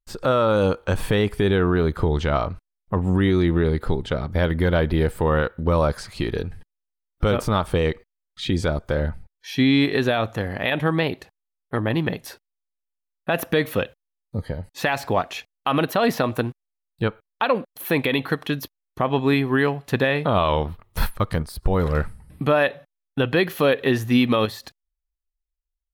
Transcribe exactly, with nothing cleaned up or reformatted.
Uh, a fake. They did a really cool job. A really, really cool job. They had a good idea for it. Well executed. But oh. It's not fake. She's out there. She is out there. And her mate. Or many mates. That's Bigfoot. Okay. Sasquatch. I'm going to tell you something. Yep. I don't think any cryptid's probably real today. Oh, fucking spoiler. But the Bigfoot is the most